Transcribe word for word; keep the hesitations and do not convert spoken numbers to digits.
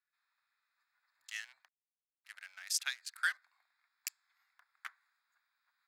Again, give it a nice tight crimp.